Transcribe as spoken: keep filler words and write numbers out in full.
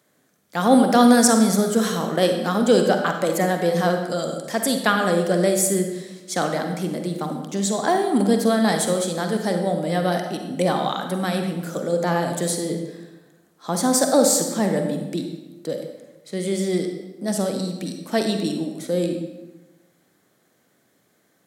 然后我们到那上面的时候就好累，然后就有一个阿伯在那边，他有个他自己搭了一个类似小凉亭的地方，我们就说哎，我们可以坐在那里休息，然后就开始问我们要不要饮料啊，就卖一瓶可乐，大概就是好像是二十块人民币，对，所以就是那时候一比快一比五，所以